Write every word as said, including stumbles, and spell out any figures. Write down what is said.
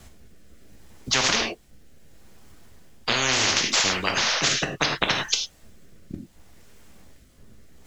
¿Joffrey? Ay, qué chimba.